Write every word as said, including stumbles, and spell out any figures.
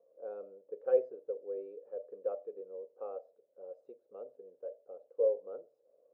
um, the cases that we have conducted in the past uh, six months, and in fact past twelve months,